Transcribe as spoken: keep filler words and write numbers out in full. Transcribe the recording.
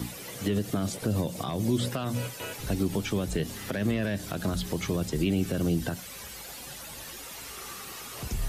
devätnásteho augusta. Ak ju počúvate v premiére, ak nás počúvate v iný termín, tak